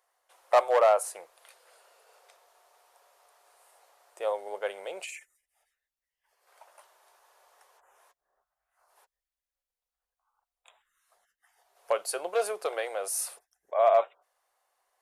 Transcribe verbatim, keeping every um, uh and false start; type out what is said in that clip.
Pra morar assim. Tem algum lugar em mente? Pode ser no Brasil também, mas. a-